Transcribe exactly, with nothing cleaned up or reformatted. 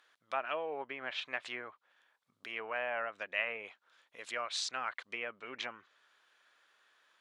But oh, Beamish nephew, beware of the day, if your snark be a boojum.